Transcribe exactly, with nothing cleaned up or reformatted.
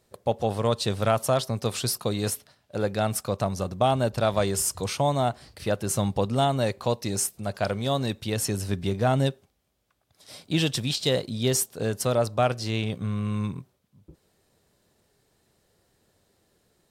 po powrocie wracasz, no to wszystko jest elegancko tam zadbane, trawa jest skoszona, kwiaty są podlane, kot jest nakarmiony, pies jest wybiegany i rzeczywiście jest coraz bardziej mm,